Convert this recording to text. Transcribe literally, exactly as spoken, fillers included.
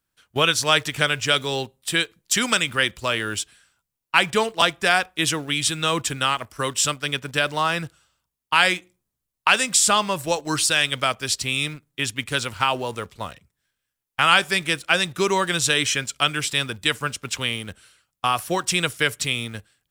what it's like to kind of juggle too, too many great players. I don't like that is a reason, though, to not approach something at the deadline. I I think some of what we're saying about this team is because of how well they're playing. And I think it's I think good organizations understand the difference between uh, fourteen of fifteen